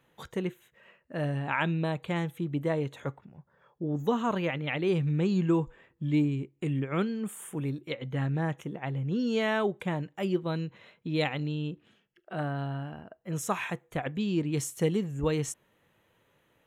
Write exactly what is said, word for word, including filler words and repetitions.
مختلف عما كان في بداية حكمه، وظهر يعني عليه ميله للعنف وللإعدامات العلنية، وكان أيضا يعني إن صح التعبير يستلذ ويست